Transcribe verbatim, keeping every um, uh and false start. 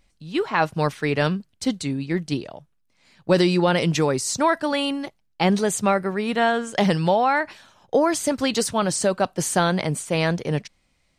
you have more freedom to do your deal. Whether you want to enjoy snorkeling, endless margaritas, and more, or simply just want to soak up the sun and sand in a